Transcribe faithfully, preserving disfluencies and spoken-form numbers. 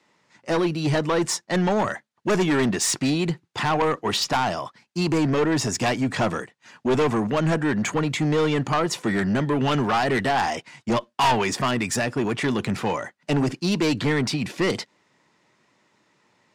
L E D headlights, and more. Whether you're into speed, power, or style, eBay Motors has got you covered. With over one hundred twenty-two million parts for your number one ride or die, you'll always find exactly what you're looking for. And with eBay Guaranteed Fit,